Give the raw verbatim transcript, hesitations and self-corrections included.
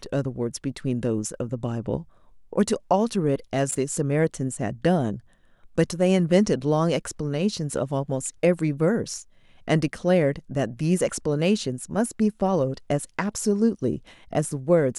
in other words, between those of the Bible, or to alter it as the Samaritans had done, but they invented long explanations of almost every verse and declared that these explanations must be followed as absolutely as the words